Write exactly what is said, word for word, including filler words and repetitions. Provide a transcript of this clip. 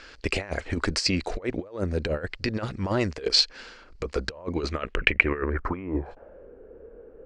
The cat, who could see quite well in the dark, did not mind this, but the dog was not particularly pleased.